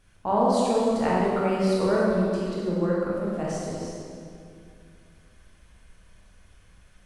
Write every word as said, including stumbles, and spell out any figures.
All strove to add a grace or a beauty to the work of Hephaestus.